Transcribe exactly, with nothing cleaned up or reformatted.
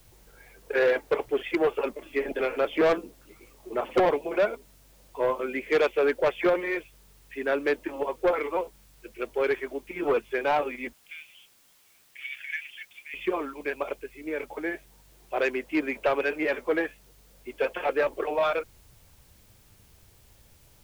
eh, propusimos al presidente de la Nación una fórmula con ligeras adecuaciones. Finalmente hubo acuerdo entre el Poder Ejecutivo, el Senado y comisión lunes, martes y miércoles para emitir dictamen el miércoles y tratar de aprobar